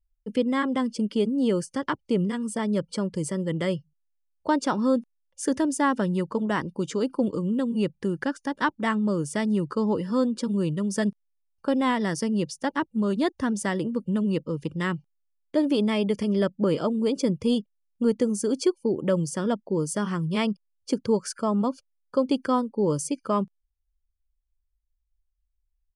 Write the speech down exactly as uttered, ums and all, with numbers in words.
Việt Nam đang chứng kiến nhiều start-up tiềm năng gia nhập trong thời gian gần đây. Quan trọng hơn, sự tham gia vào nhiều công đoạn của chuỗi cung ứng nông nghiệp từ các start-up đang mở ra nhiều cơ hội hơn cho người nông dân. Kona là doanh nghiệp start-up mới nhất tham gia lĩnh vực nông nghiệp ở Việt Nam. Đơn vị này được thành lập bởi ông Nguyễn Trần Thi, người từng giữ chức vụ đồng sáng lập của Giao hàng nhanh, trực thuộc Scoremox, công ty con của Sitcom.